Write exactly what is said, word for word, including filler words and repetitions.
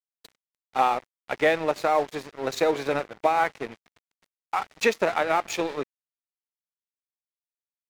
Uh, again, Lascelles is, Lascelles is in at the back, and uh, just a, an absolutely